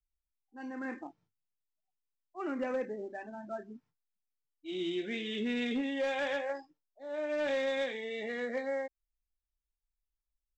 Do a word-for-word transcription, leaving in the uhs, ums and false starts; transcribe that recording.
None member. Oh, no, they're better than I got you.